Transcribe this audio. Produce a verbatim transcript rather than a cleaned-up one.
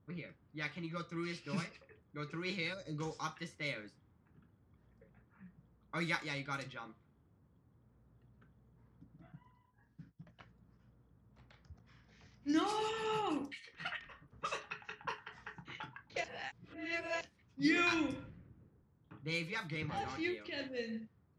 Over here. Yeah, can you go through this door? Go through here and go up the stairs. Oh, yeah, yeah, you gotta jump. No! You! Dave, you have game mode, don't you? You, Kevin.